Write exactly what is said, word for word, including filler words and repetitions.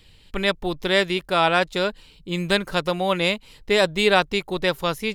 अपने पुत्तरै दी कारा च इंधन खतम होने ते अद्धी राती कुतै फसी